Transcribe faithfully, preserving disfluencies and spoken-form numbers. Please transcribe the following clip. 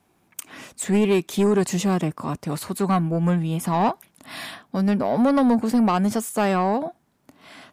주의를 기울여 주셔야 될 것 같아요. 소중한 몸을 위해서. 오늘 너무너무 고생 많으셨어요.